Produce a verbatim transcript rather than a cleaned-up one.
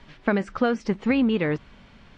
from as close to three meters